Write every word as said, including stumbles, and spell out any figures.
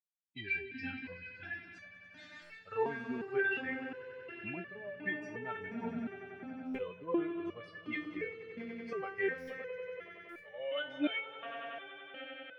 І життя повертається. Розділ перший. Метро під Смирником. Теодори Васьківки. Спагетті. Одна.